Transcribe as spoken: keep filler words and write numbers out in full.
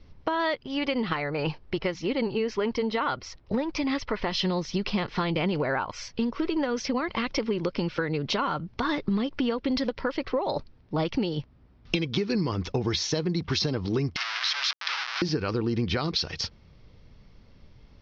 But you didn't hire me because you didn't use LinkedIn Jobs. LinkedIn has professionals you can't find anywhere else, including those who aren't actively looking for a new job, but might be open to the perfect role, like me. In a given month, over seventy percent of LinkedIn users visit other leading job sites.